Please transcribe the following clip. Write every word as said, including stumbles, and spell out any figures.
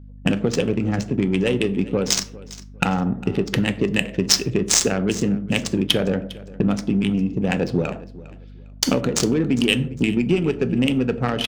And of course, everything has to be related because um, if it's connected, if it's, if it's uh, written next to each other, there must be meaning to that as well. Okay, so where to begin? We begin with the name of the parsha